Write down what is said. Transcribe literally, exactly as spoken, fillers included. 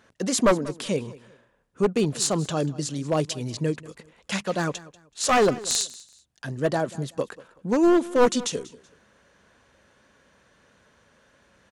At this moment the king, who had been for some time busily writing in his notebook, cackled out, "Silence!" and read out from his book, "Rule forty-two.